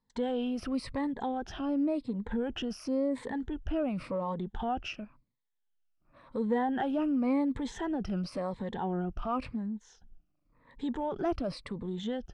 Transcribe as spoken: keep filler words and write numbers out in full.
days we spent our time making purchases and preparing for our departure. Then a young man presented himself at our apartments. He brought letters to Brigitte.